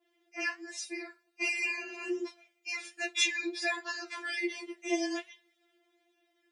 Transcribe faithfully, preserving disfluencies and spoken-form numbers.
atmosphere, and if the tubes are vibrating in